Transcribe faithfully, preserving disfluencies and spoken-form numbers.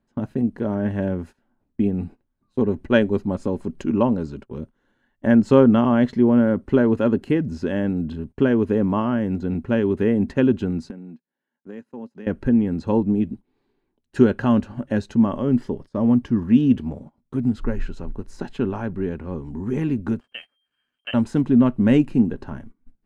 I think I have been sort of playing with myself for too long, as it were. And so now I actually want to play with other kids and play with their minds and play with their intelligence and their thoughts, their opinions, hold me to account as to my own thoughts. I want to read more. Goodness gracious, I've got such a library at home, really good. I'm simply not making the time.